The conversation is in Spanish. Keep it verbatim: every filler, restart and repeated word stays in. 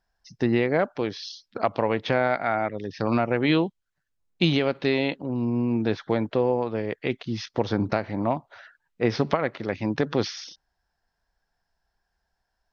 Si te llega, pues aprovecha a realizar una review y llévate un descuento de X porcentaje, ¿no? Eso para que la gente pues